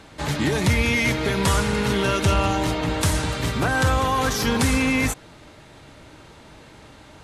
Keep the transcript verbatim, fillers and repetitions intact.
यही पे मन लगा मैं रोशनी